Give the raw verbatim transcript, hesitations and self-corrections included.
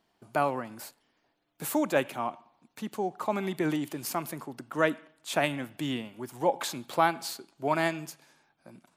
The bell rings. Before Descartes, people commonly believed in something called the great chain of being, with rocks and plants at one end, and